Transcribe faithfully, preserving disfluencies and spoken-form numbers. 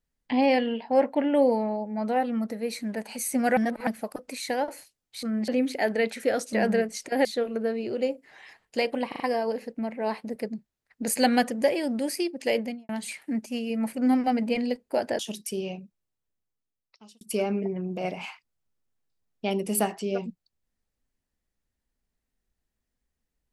هي الحوار كله موضوع الموتيفيشن ده، تحسي مرة انك فقدتي الشغف، مش مش ليه مش قادرة تشوفي اصلا، مش قادرة مم. تشتغلي الشغل ده بيقول ايه. تلاقي كل حاجة وقفت مرة واحدة كده. بس لما تبدأي وتدوسي بتلاقي الدنيا ماشية. انتي المفروض ان هم مدين لك وقت. عشر أيام. عشر أيام من امبارح، يعني تسعة أيام.